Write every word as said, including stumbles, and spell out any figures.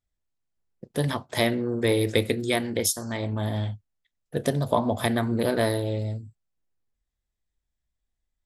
Tính học thêm về về kinh doanh để sau này mà tôi tính là khoảng một hai năm nữa là